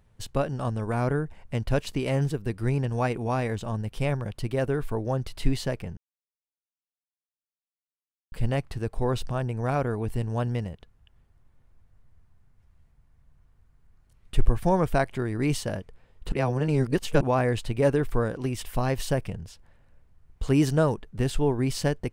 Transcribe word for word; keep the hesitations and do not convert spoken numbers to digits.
this button on the router and touch the ends of the green and white wires on the camera together for one to two seconds. Connect to the corresponding router within one minute. To perform a factory reset, tie one of your wires together for at least five seconds. Please note, this will reset the